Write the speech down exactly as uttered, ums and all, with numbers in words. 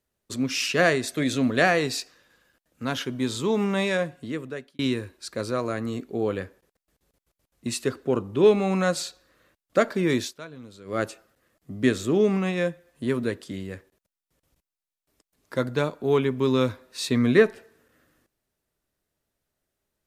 возмущаясь, то изумляясь. «Наша безумная Евдокия», — сказала о ней Оля. И с тех пор дома у нас так ее и стали называть — безумная Евдокия. Когда Оле было семь лет,